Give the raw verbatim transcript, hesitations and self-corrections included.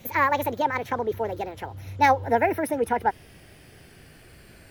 Uh, like I said, to get them out of trouble before they get into trouble. Now, the very first thing we talked about